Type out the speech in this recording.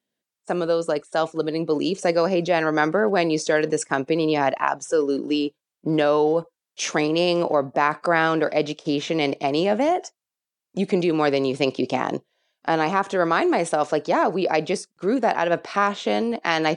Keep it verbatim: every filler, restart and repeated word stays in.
some of those like self-limiting beliefs. I go, hey, Jen, remember when you started this company and you had absolutely no training or background or education in any of it? You can do more than you think you can. And I have to remind myself, like, yeah, we I just grew that out of a passion. And I